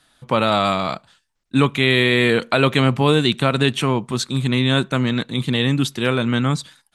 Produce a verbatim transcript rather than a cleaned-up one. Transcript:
para lo que a lo que me puedo dedicar. De hecho, pues ingeniería también, ingeniería industrial al menos.